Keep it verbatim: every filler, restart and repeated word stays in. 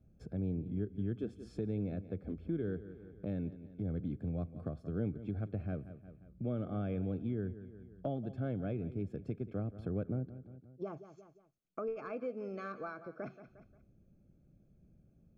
I mean, you're, you're just sitting at the computer and, you know, maybe you can walk across the room, but you have to have one eye and one ear all the time, right? In case a ticket drops or whatnot? Yes. Oh, yeah, I did not walk across.